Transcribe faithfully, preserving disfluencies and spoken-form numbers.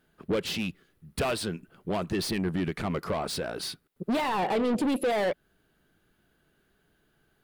what she doesn't want this interview to come across as. Yeah, I mean, to be fair,